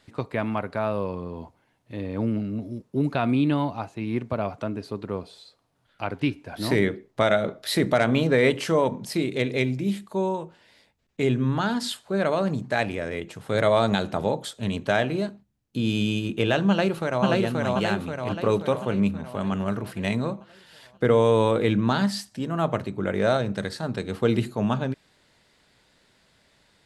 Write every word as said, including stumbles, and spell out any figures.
discos que han marcado eh, un, un camino a seguir para bastantes otros artistas, ¿no? Sí, para, sí, para mí, de hecho, sí, el, el disco, el más fue grabado en Italia, de hecho, fue grabado en Altavox, en Italia, y El Alma al Aire fue grabado allá en Miami. El productor fue el mismo, fue Manuel Rufinengo, pero el más tiene una particularidad interesante, que fue el disco más vendido